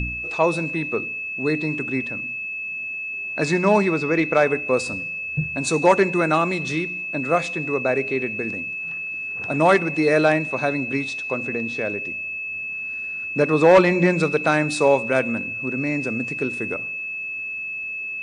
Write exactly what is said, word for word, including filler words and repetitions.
a thousand people waiting to greet him. As you know, he was a very private person, and so got into an army jeep and rushed into a barricaded building, annoyed with the airline for having breached confidentiality. That was all Indians of the time saw of Bradman, who remains a mythical figure.